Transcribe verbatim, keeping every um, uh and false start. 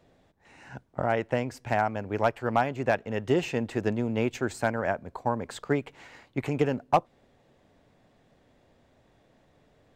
All right, thanks, Pam. And we'd like to remind you that in addition to the new Nature Center at McCormick's Creek, you can get an up